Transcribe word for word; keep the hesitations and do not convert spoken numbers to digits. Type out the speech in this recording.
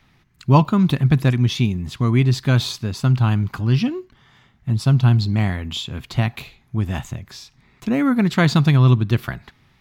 Welcome to Empathetic Machines, where we discuss the sometimes collision and sometimes marriage of tech with ethics. Today we're going to try something a little bit different.